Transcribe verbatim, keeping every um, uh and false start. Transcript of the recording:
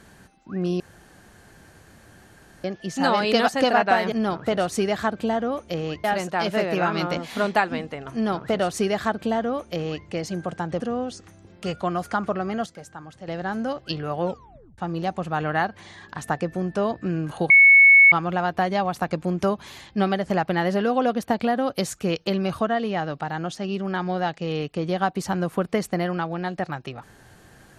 mi... y saber no, y qué, no qué batalla, no, no, pero sí dejar claro eh, que efectivamente, no, frontalmente no. No, no pero sí dejar claro eh, que es importante que conozcan por lo menos que estamos celebrando y luego familia pues valorar hasta qué punto mmm, jugamos la batalla o hasta qué punto no merece la pena. Desde luego lo que está claro es que el mejor aliado para no seguir una moda que, que llega pisando fuerte es tener una buena alternativa.